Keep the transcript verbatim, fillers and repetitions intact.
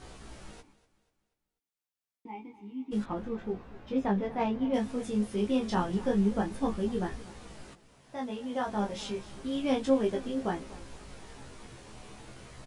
来得及预定好住处，只想着在医院附近随便找一个旅馆凑合一晚。但没预料到的是，医院周围的宾馆